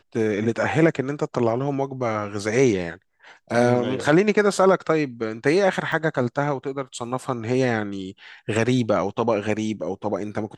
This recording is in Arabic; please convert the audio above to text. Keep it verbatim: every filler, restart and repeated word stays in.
ت- اللي تأهلك ان انت تطلع لهم وجبة غذائية يعني. امم أم، ايوه. خليني كده أسألك، طيب انت ايه اخر حاجة اكلتها وتقدر تصنفها ان هي يعني غريبة، او طبق غريب، او طبق انت ما